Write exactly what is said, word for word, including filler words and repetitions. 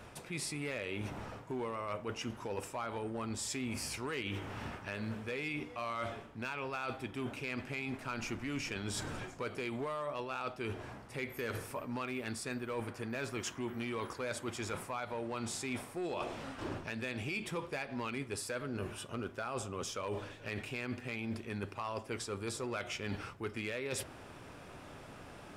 P C A, who are what you call a five oh one c three, and they are not allowed to do campaign contributions, but they were allowed to take their f money and send it over to Neslick's group, New York Class, which is a five oh one c four. And then he took that money, the seven hundred thousand or so, and campaigned in the politics of this election with the A S